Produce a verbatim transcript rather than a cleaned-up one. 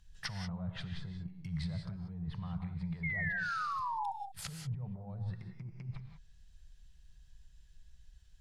trying to actually see exactly where this market is and get a gauge. Food job wise, it, it,